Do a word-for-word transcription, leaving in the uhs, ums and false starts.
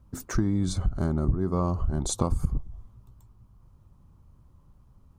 with trees and a river and stuff.